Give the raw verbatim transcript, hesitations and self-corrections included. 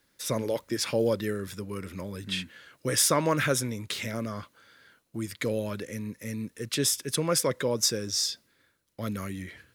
to unlock this whole idea of the word of knowledge, mm. where someone has an encounter with God and, and it just, it's almost like God says, I know you.